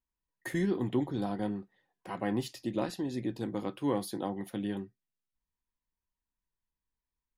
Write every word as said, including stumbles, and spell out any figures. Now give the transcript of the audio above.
Kühl und dunkel lagern, dabei nicht die gleichmäßige Temperatur aus den Augen verlieren.